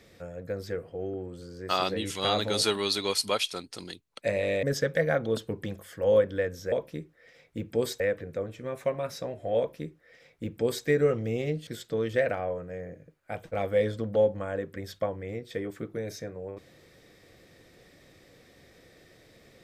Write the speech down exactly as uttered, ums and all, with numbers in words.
uh, Guns N' Roses, esses Ah, aí Nirvana, Guns estavam... N' Roses eu gosto bastante também. É, comecei a pegar gosto por Pink Floyd, Led Zeppelin e post então tive uma formação rock e posteriormente estou geral, né? Através do Bob Marley principalmente, aí eu fui conhecendo